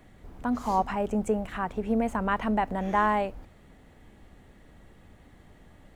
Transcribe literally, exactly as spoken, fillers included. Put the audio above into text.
ต้องขออภัยจริงๆค่ะที่พี่ไม่สามารถทำแบบนั้นได้